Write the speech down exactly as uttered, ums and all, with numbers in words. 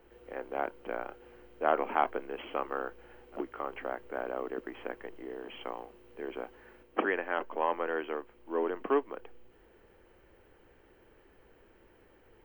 and that uh, that'll happen this summer. We contract that out every second year, so there's a three and a half kilometers of road improvement.